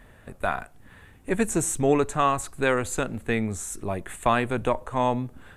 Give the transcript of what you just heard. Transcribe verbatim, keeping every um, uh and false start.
like that. If it's a smaller task, there are certain things like Fiverr dot com